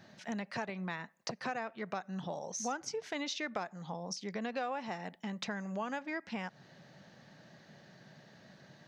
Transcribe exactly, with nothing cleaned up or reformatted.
and a cutting mat to cut out your buttonholes. Once you've finished your buttonholes, you're going to go ahead and turn one of your pants